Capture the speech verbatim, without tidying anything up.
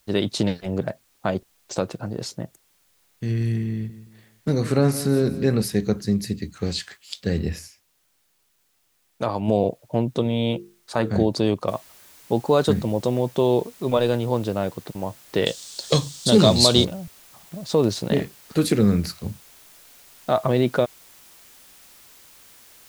でいちねんぐらい、はい、ってたって感じですね。えー、なんかフランスでの生活について詳しく聞きたいです。だからもう本当に最はい。高というか、僕はちょはい。っともともと生まれが日本じゃないこともあって、あ、なんそうなんですか？かあんまり、そうですね。え、どちらなんですか？あ、アメリカ